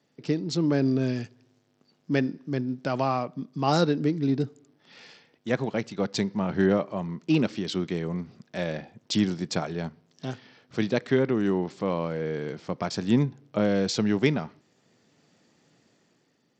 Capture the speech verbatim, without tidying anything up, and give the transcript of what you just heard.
erkendelse, men, øh, men, men der var meget af den vinkel i det. Jeg kunne rigtig godt tænke mig at høre om enogfirs-udgaven af Giro d'Italia. Ja. Fordi der kører du jo for, øh, for Battaglin, øh, som jo vinder.